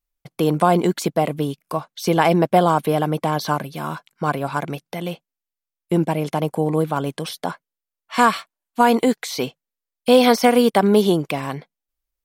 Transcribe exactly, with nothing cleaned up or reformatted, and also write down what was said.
vain yksi per viikko, sillä emme pelaa vielä mitään sarjaa, Marjo harmitteli. Ympäriltäni kuului valitusta. Häh, vain yksi? Eihän se riitä mihinkään.